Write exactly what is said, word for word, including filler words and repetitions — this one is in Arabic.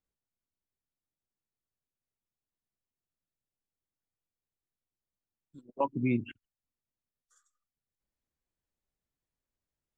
موضوع كبير.